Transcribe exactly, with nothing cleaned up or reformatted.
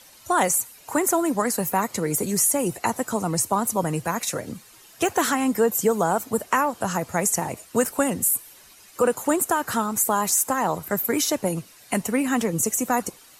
Plus, Quince only works with factories that use safe, ethical, and responsible manufacturing. Get the high-end goods you'll love without the high price tag with Quince. Go to quince.com slash style for free shipping and three hundred sixty-five